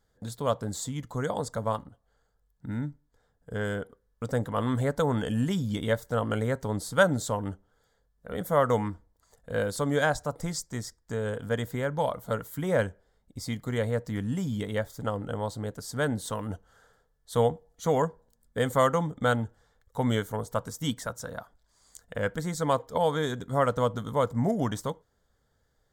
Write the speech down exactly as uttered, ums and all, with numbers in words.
Det står att den sydkoreanska vann. Mm. Eh, då tänker man, heter hon Lee i efternamn eller heter hon Svensson? Det är en fördom eh, som ju är statistiskt eh, verifierbar. För fler i Sydkorea heter ju Lee i efternamn än vad som heter Det Så, sure, det är en fördom men kommer ju från statistik så att säga. Eh, precis som att, ja, vi hörde att det var ett, var ett mord i Stockholm.